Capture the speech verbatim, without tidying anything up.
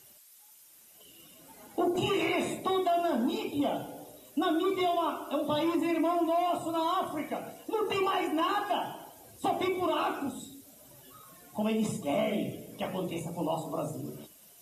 O que restou da Namíbia? Namíbia é, uma, é um país irmão nosso na África. Não tem mais nada. Só tem buracos. Como eles querem que aconteça com o nosso Brasil.